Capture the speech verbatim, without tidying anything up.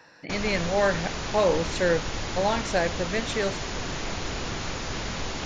The Indian War Ho served alongside Provincial